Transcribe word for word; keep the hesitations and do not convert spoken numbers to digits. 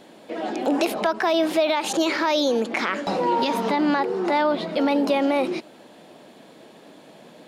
Gdy w pokoju wyrośnie choinka. Jestem Mateusz i będziemy